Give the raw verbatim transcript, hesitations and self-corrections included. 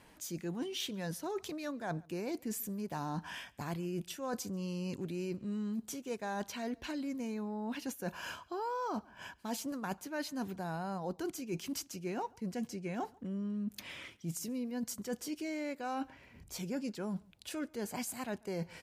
지금은 쉬면서 김희영과 함께 듣습니다. 날이 추워지니 우리 음 찌개가 잘 팔리네요 하셨어요. 아, 맛있는 맛집 하시나 보다. 어떤 찌개? 김치찌개요? 된장찌개요? 음, 이쯤이면 진짜 찌개가 제격이죠. 추울 때 쌀쌀할 때